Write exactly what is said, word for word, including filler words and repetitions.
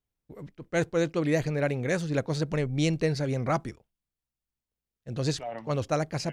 tú puedes perder tu habilidad de generar ingresos y la cosa se pone bien tensa bien rápido. Entonces, claro. cuando está la casa